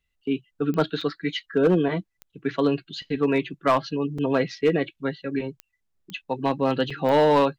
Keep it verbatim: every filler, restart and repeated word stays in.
que eu vi umas pessoas criticando, né, tipo, falando que possivelmente o próximo não vai ser, né, tipo, vai ser alguém, tipo, alguma banda de rock,